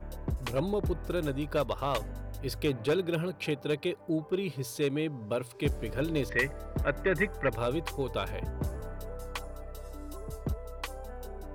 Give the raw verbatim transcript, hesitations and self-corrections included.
ब्रह्मपुत्र नदी का बहाव इसके जल ग्रहण क्षेत्र के ऊपरी हिस्से में बर्फ के पिघलने से अत्यधिक प्रभावित होता है।